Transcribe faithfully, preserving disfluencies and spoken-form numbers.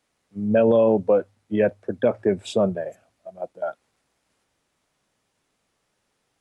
mellow but yet productive Sunday. How about that?